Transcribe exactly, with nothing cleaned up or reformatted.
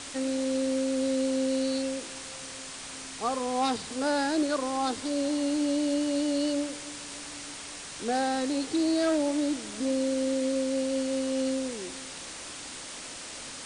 الرحمن الرحيم مالك يوم الدين